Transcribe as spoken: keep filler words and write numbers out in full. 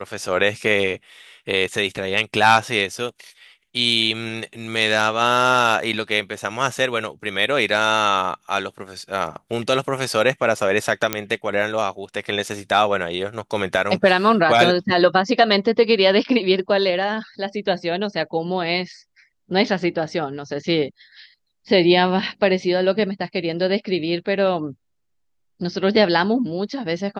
profesores que eh, se distraían en clase y eso. Y mm, me daba, y lo que empezamos a hacer, bueno, primero ir a, a los profes- a- junto a los profesores para saber exactamente cuáles eran los ajustes que él necesitaba. Bueno, ellos nos comentaron Espérame un rato, cuál. o sea, lo básicamente te quería describir cuál era la situación, o sea, cómo es nuestra situación. No sé si sería más parecido a lo que me estás queriendo describir, pero nosotros ya hablamos muchas veces